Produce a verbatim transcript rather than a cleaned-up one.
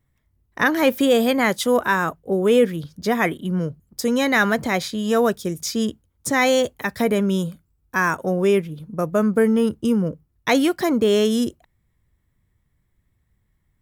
An haifi Iheanacho a Owerri, Jihar Imo. Tun yana matashi ya wakilci Taye Academy a Owerri, babban birnin Imo. Ayyukan da ya yi